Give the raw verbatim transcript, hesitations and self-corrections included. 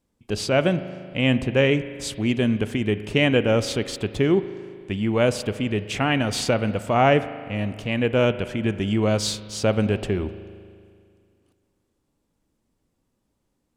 to seven, and today Sweden defeated Canada six to two, the U S defeated China seven to five, and Canada defeated the U S seven to two.